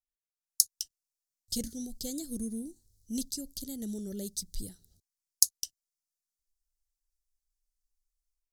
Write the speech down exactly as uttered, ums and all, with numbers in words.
Kirurumo kia Nyahururu nikio kinene muno Laikipia.